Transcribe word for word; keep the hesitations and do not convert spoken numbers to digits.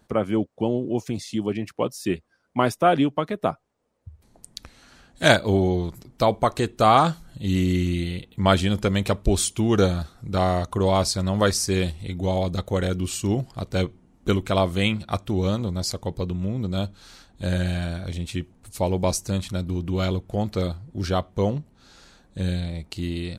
para ver o quão ofensivo a gente pode ser. Mas tá ali o Paquetá. É, o tal Paquetá, e imagino também que a postura da Croácia não vai ser igual à da Coreia do Sul, até pelo que ela vem atuando nessa Copa do Mundo, né? É, a gente falou bastante, né, do duelo contra o Japão, é, que